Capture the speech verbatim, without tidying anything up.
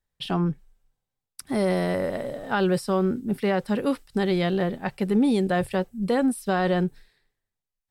som eh, Alvesson med flera tar upp när det gäller akademin, därför att den sfären